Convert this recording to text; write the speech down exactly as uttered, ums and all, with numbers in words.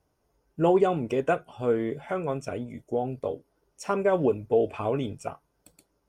老友唔記得去香港仔漁光道參加緩步跑練習